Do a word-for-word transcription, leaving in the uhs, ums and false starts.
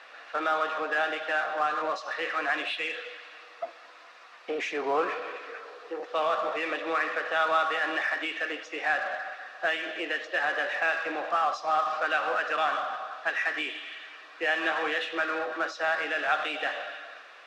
فما وجه ذلك وهل هو صحيح عن الشيخ؟ ايش يقول؟ يقول في مجموع الفتاوى بأن حديث الاجتهاد أي إذا اجتهد الحاكم فأصاب فله أجران الحديث، لأنه يشمل مسائل العقيدة